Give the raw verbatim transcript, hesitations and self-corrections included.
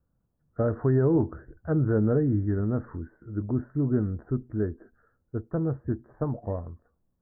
Ɣef waya akk, amdan ara yegren afus deg uslugen n tutlayt d tamasit tameqqrant.